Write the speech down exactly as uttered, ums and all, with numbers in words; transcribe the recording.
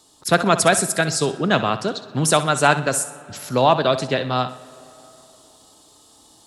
zwei Komma zwei ist jetzt gar nicht so unerwartet. Man muss ja auch mal sagen, dass Floor bedeutet ja immer